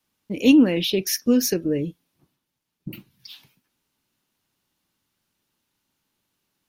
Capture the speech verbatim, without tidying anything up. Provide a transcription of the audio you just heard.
English exclusively.